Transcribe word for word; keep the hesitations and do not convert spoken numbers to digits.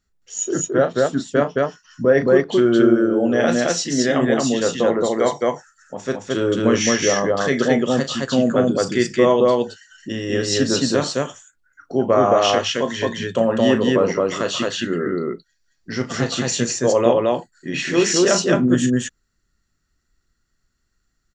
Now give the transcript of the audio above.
Super, super, super, super. Bah écoute, bah, écoute euh, on est assez, on est assez similaires. Moi aussi, j'adore, j'adore le sport. sport. En fait, en fait euh, moi, je suis un très grand, grand pratiquant bah, de, de skateboard et, et aussi, aussi de, de surf. Du coup, bah, à chaque, chaque fois que j'ai du temps libre, libre bah, je, pratique pratique le, je pratique ces sports-là. Et je fais aussi un peu de muscu.